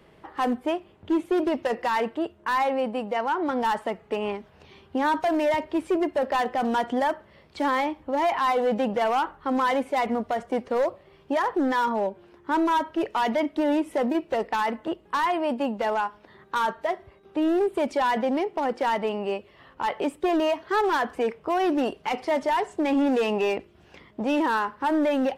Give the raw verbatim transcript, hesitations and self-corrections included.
हमसे किसी भी प्रकार की आयुर्वेदिक दवा मंगा सकते हैं। यहाँ पर मेरा किसी भी प्रकार का मतलब चाहे वह आयुर्वेदिक दवा हमारी साइट में उपस्थित हो या ना हो, हम आपकी ऑर्डर की हुई सभी प्रकार की आयुर्वेदिक दवा आप तक तीन से चार दिन में पहुंचा देंगे और इसके लिए हम आपसे कोई भी एक्स्ट्रा चार्ज नहीं लेंगे। जी हाँ, हम देंगे